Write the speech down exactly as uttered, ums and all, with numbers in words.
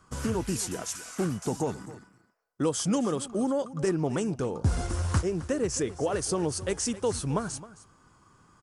noticias punto com. Los números uno del momento. Entérese cuáles son los éxitos más